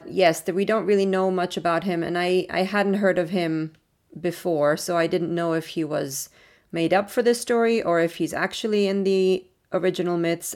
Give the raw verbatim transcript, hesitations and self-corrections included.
yes, that we don't really know much about him, and I, I hadn't heard of him before, so I didn't know if he was made up for this story or if he's actually in the original myths.